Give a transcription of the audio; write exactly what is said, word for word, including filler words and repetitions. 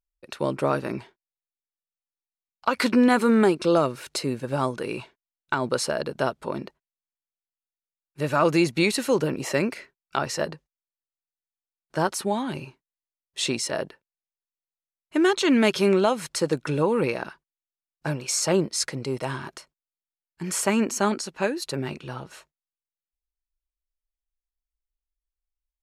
it while driving. I could never make love to Vivaldi, Alba said at that point. Vivaldi's beautiful, don't you think? I said. That's why, she said. Imagine making love to the Gloria. Only saints can do that. And saints aren't supposed to make love.